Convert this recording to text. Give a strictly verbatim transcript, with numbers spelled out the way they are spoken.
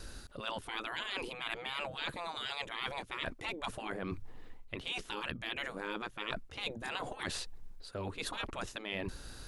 A little further on, he met a man walking along and driving a fat pig before him, and he thought it better to have a fat pig than a horse, so he swapped with the man.